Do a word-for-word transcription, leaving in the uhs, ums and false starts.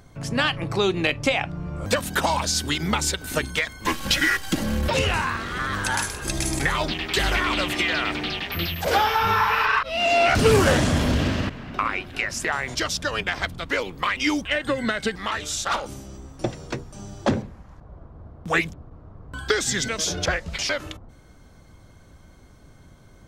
It's not including the tip. Of course, we mustn't forget the tip. Now get out of here! I guess I'm just going to have to build my new Egg-O-Matic myself. Wait, this is a stack shift.